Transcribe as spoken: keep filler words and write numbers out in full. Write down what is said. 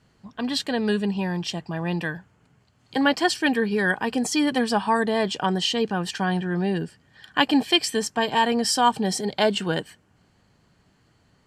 I'm just going to move in here and check my render. In my test render here, I can see that there's a hard edge on the shape I was trying to remove. I can fix this by adding a softness in edge width.